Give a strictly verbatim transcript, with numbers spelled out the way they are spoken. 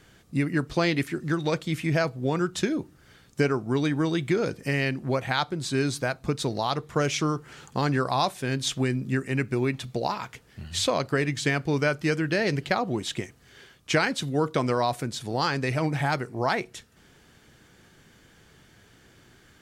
You, you're playing, if you're, you're lucky if you have one or two that are really, really good. And what happens is that puts a lot of pressure on your offense when your inability to block. Mm-hmm. You saw a great example of that the other day in the Cowboys game. Giants have worked on their offensive line. They don't have it right.